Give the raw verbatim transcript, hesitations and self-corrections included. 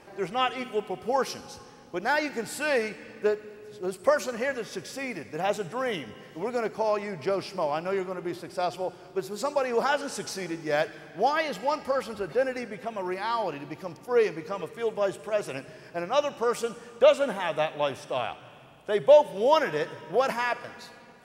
There's not equal proportions. But now you can see that this person here that succeeded, that has a dream, and we're going to call you Joe Schmo. I know you're going to be successful, but for somebody who hasn't succeeded yet, why is one person's identity become a reality, to become free and become a field vice president, and another person doesn't have that lifestyle? They both wanted it. What happens?